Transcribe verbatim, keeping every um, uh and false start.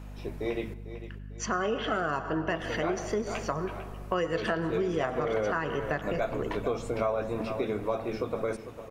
Tai haf yn berchen i Saeson oedd y rhan fwyaf o'r tai dargedwyd.